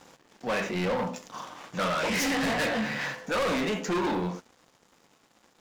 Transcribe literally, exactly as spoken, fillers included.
What I say, you don't? No, no. No, you need two.